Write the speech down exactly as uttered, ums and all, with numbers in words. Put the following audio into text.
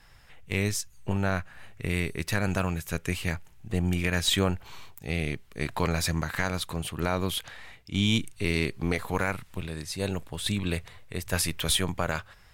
es una eh, echar a andar una estrategia de migración eh, eh, con las embajadas, consulados y eh, mejorar, pues le decía, en lo posible esta situación para